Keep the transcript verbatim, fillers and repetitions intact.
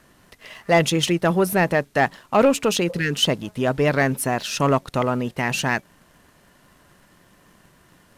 Lencsés Rita hozzátette, a rostos étrend segíti a bélrendszer salaktalanítását.